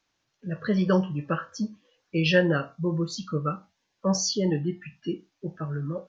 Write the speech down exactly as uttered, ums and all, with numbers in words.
La présidente du parti est Jana Bobošíková, ancienne députée au Parlement.